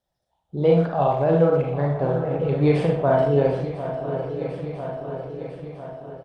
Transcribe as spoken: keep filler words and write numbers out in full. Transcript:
Like a well-known inventor in aviation pioneer